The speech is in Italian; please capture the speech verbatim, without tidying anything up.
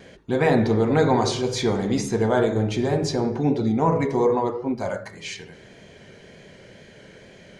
L'evento per noi come associazione, viste le varie coincidenze, è un punto di non ritorno per puntare a crescere.